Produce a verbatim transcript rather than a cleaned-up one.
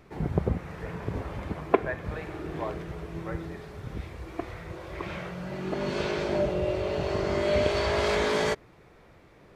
Mentally, like, braces.